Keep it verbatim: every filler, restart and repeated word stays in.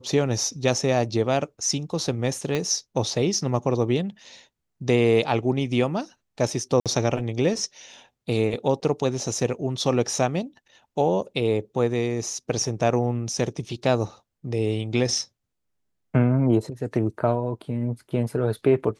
opciones, ya sea llevar cinco semestres o seis, no me acuerdo bien, de algún idioma, casi todos agarran inglés. Eh, otro puedes hacer un solo examen o eh, puedes presentar un certificado de inglés. Mm, ¿y ese certificado quién, quién se lo expide? ¿Por